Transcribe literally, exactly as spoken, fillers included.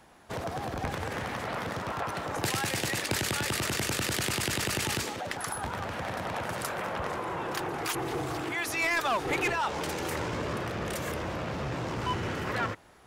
Here's the ammo. Pick it up.